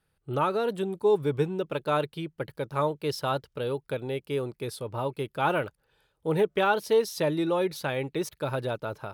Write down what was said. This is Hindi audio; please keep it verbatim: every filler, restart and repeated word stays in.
नागार्जुन को विभिन्न प्रकार की पटकथाओं के साथ प्रयोग करने के उनके स्वभाव के कारण उन्हें प्यार से 'सेल्युलॉइड साइंटिस्ट' कहा जाता था।